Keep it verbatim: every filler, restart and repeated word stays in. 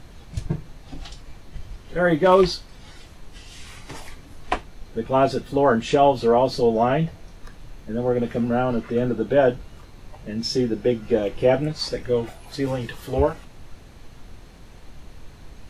There he goes. The closet floor and shelves are also aligned. And then we're going to come around at the end of the bed and see the big uh, cabinets that go ceiling to floor.